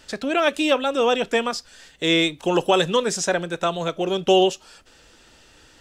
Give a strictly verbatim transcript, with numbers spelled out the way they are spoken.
Se estuvieron aquí hablando de varios temas eh, con los cuales no necesariamente estábamos de acuerdo en todos.